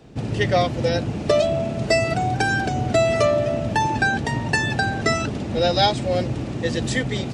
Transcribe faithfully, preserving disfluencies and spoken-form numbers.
Kick off of that. For that last one is a two beat